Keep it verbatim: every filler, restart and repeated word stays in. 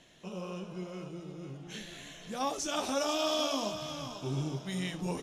يا زهراء قومي